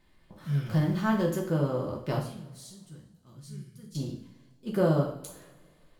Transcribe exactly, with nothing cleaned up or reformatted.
嗯、可能他的这个表现有失准，呃，是自己一个